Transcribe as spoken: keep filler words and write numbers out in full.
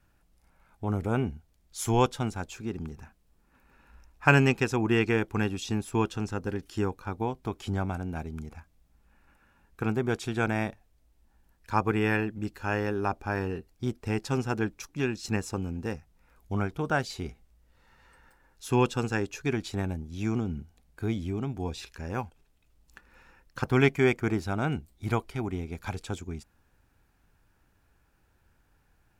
오늘은 수호천사 축일입니다. 하느님께서 우리에게 보내주신 수호천사들을 기억하고 또 기념하는 날입니다. 그런데 며칠 전에 가브리엘, 미카엘, 라파엘 이 대천사들 축일을 지냈었는데 오늘 또다시 수호천사의 축일을 지내는 이유는 그 이유는 무엇일까요? 가톨릭 교회 교리서는 이렇게 우리에게 가르쳐주고 있습니다.